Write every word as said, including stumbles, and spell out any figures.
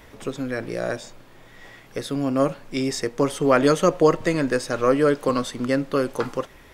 Nosotros en realidad es, es un honor y dice, por su valioso aporte en el desarrollo del conocimiento del comportamiento.